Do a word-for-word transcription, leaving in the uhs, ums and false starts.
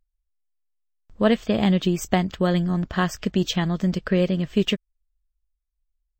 What if the energy spent dwelling on the past could be channeled into creating a future?